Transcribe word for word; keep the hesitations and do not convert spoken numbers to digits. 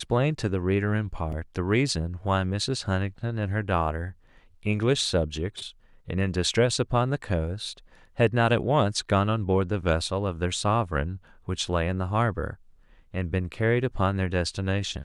explain to the reader in part the reason why Missus Huntington and her daughter, English subjects, and in distress upon the coast, had not at once gone on board the vessel of their sovereign which lay in the harbor, and been carried upon their destination.